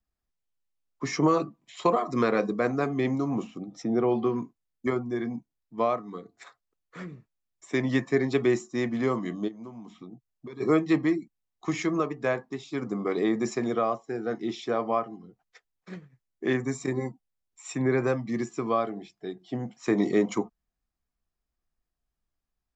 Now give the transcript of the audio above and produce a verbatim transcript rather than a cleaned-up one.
Kuşuma sorardım herhalde. Benden memnun musun? Sinir olduğum yönlerin var mı? Seni yeterince besleyebiliyor muyum? Memnun musun? Böyle önce bir kuşumla bir dertleşirdim böyle. Evde seni rahatsız eden eşya var mı? Evde seni sinir eden birisi var mı işte? Kim seni en çok